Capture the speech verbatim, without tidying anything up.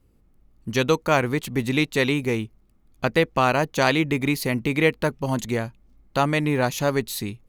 ਜਦੋਂ ਘਰ ਵਿੱਚ ਬਿਜਲੀ ਚਲੀ ਗਈ ਅਤੇ ਪਾਰਾ ਚਾਲ੍ਹੀ ਡਿਗਰੀ ਸੈਂਟੀਗ੍ਰੇਡ ਤੱਕ ਪਹੁੰਚ ਗਿਆ ਤਾਂ ਮੈਂ ਨਿਰਾਸ਼ਾ ਵਿੱਚ ਸੀ।